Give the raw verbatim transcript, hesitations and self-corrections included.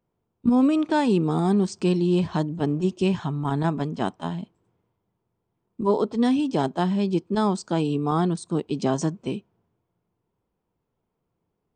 مومن کا ایمان اس کے لیے حد بندی کے ہم معنی بن جاتا ہے۔ وہ اتنا ہی جاتا ہے جتنا اس کا ایمان اس کو اجازت دے۔